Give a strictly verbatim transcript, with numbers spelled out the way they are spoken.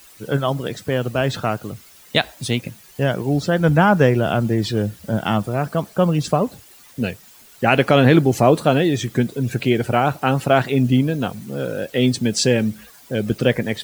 een andere expert erbij schakelen. Ja, zeker. Ja, Roel, zijn er nadelen aan deze uh, aanvraag? Kan, kan er iets fout? Nee. Ja, er kan een heleboel fout gaan. Hè? Dus je kunt een verkeerde vraag, aanvraag indienen. Nou, uh, eens met Sam, uh, betrek een expert